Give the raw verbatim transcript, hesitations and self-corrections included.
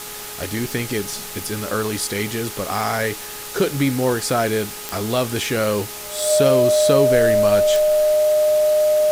I do think it's it's in the early stages, but I couldn't be more excited. I love the show so, so very much.